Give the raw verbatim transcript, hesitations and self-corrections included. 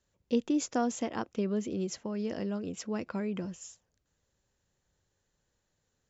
eighty stalls set up tables in its foyer along its wide corridors